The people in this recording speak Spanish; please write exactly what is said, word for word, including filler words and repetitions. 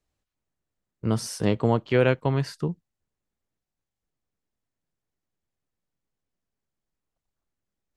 No sé, ¿cómo a qué hora comes tú?